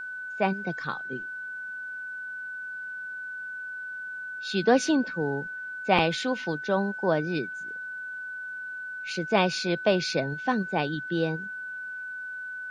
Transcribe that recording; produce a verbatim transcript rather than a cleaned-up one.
三的考虑。许多信徒在舒服中过日子，实在是被神放在一边，